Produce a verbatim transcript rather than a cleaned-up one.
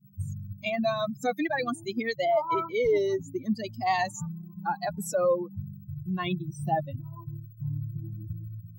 And um, so if anybody wants to hear that, it is the M J Cast uh, episode ninety-seven.